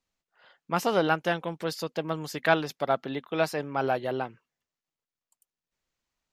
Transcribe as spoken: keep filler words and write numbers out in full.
Más adelante han compuesto temas musicales para películas en malayalam.